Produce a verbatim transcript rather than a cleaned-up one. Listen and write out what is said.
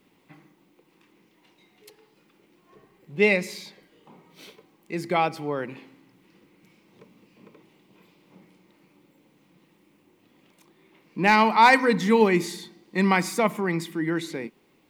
This is God's word. Now I rejoice in my sufferings for your sake,